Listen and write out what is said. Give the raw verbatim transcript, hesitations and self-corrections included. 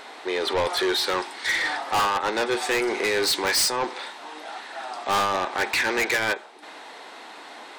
me as well too. So uh, another thing is my sump. Uh, I kind of got